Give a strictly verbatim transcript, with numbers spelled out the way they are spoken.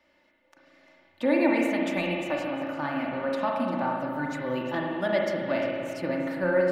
During a recent training session with a client, we were talking about the virtually unlimited ways to encourage